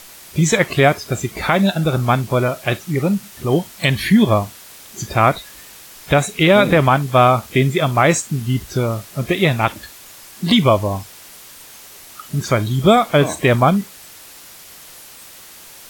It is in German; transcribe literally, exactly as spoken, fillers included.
Diese erklärt, dass sie keinen anderen Mann wolle als ihren, Flo, Entführer. Zitat, dass er der Mann war, den sie am meisten liebte und der ihr nackt lieber war. Und zwar lieber als der Mann,